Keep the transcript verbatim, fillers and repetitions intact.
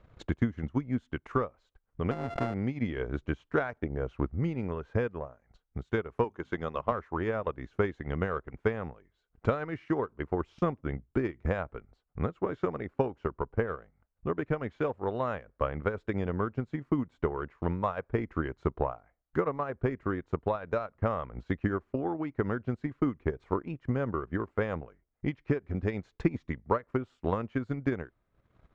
institutions we used to trust. The mainstream media is distracting us with meaningless headlines instead of focusing on the harsh realities facing American families. Time is short before something big happens, and that's why so many folks are preparing. They're becoming self-reliant by investing in emergency food storage from My Patriot Supply. Go to my patriot supply dot com and secure four-week emergency food kits for each member of your family. Each kit contains tasty breakfasts, lunches, and dinners.